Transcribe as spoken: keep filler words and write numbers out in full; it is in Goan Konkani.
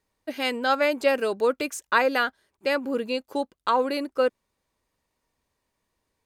हें नवें जें रोबोटिक्स आयलां तें भुरगीं खूब आवडीन कर